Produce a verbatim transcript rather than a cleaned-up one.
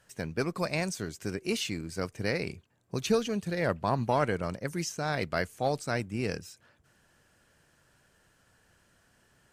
and biblical answers to the issues of today. Well, children today are bombarded on every side by false ideas.